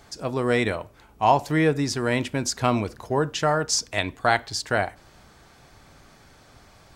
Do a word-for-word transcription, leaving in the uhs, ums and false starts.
of Laredo. All three of these arrangements come with chord charts and practice track.